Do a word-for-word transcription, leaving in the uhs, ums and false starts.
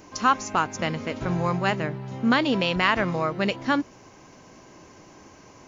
Top spots benefit from warm weather. Money may matter more when it comes